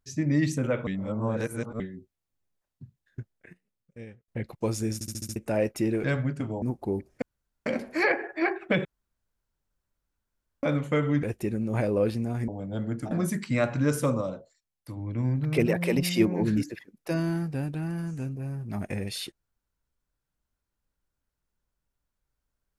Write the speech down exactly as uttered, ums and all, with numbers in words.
sinistra da coisa. Essa foi- É, é que eu posso exercitar hétero É muito bom. no coco, Mas não foi muito hétero no relógio e na bom, mano. É muito bom. A musiquinha, a trilha sonora. aquele, aquele filme, o início do filme. Tan, dan, dan, dan, dan. Não, é.